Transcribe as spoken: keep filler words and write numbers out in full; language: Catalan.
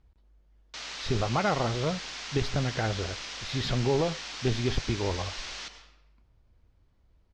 Si la mar arrasa, ves-te'n a casa, i si s'engola, ves i espigola.